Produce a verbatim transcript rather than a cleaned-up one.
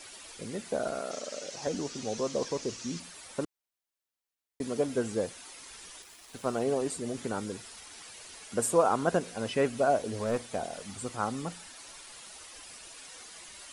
ان انت حلو في الموضوع ده وشاطر فيه في المجال ده ازاي. شوف انا ايه ناقصني ممكن اعمله. بس هو عامه انا شايف بقى الهوايات ك- بصفه عامه